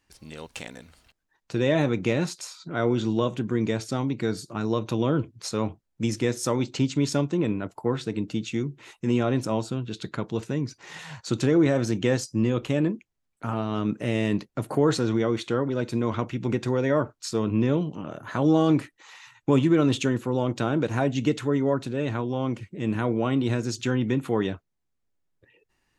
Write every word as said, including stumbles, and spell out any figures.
with Neil Cannon. Today I have a guest. I always love to bring guests on because I love to learn. So these guests always teach me something. And of course, they can teach you in the audience also just a couple of things. So today we have as a guest, Neil Cannon. Um, and of course, as we always start, we like to know how people get to where they are. So Neil, uh, how long, well, you've been on this journey for a long time, but how did you get to where you are today? How long and how windy has this journey been for you?